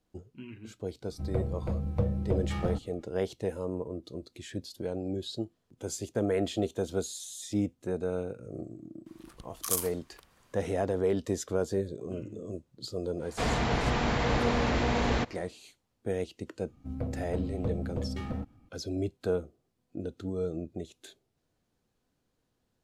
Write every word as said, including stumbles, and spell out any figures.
Mhm. Sprich, dass die auch dementsprechend Rechte haben und, und geschützt werden müssen. Dass sich der Mensch nicht als was sieht, der da ähm, auf der Welt, der Herr der Welt ist quasi, und, und, sondern als, als gleichberechtigter Teil in dem Ganzen. Also mit der Natur und nicht